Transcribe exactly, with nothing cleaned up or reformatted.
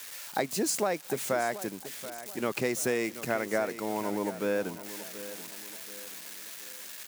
I just like the fact, and you know, Casey kind of got it going a little bit, and